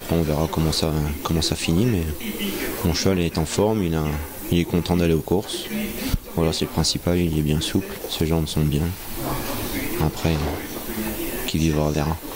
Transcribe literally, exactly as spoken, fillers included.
On verra comment ça, comment ça finit, mais mon cheval est en forme, il, a, il est content d'aller aux courses. Voilà, c'est le principal, il est bien souple, ses jambes sont bien. Après, qui vivra verra.